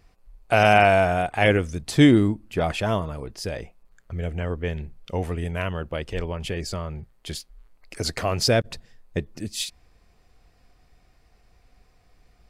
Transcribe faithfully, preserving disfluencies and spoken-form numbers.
Uh, out of the two, Josh Allen, I would say. I mean, I've never been overly enamored by Ketelbon Chason just as a concept. It, it's